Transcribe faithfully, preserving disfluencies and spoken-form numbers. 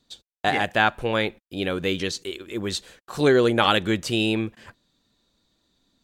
At, yeah. at that point, you know, they just, it, it was clearly not a good team.